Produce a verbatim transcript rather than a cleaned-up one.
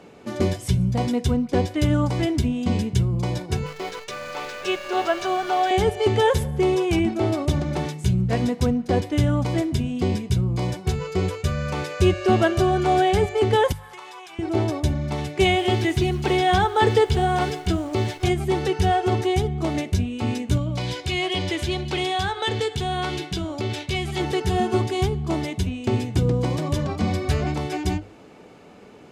Sin darme cuenta te he ofendido y tu abandono es mi castigo. Sin darme cuenta te he ofendido y tu abandono es mi castigo. Quererte siempre, amarte tanto, es el pecado que he cometido. Quererte siempre, amarte tanto, es el pecado que he cometido.